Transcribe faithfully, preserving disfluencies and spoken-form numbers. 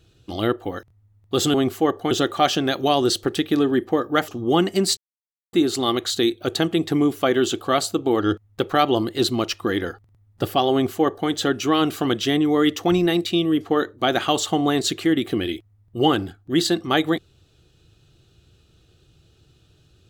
Airport. Listener Wing four points our caution that while this particular report referenced one instance of the Islamic State attempting to move fighters across the border, the problem is much greater. The following four points are drawn from a January twenty nineteen report by the House Homeland Security Committee. one. Recent migrant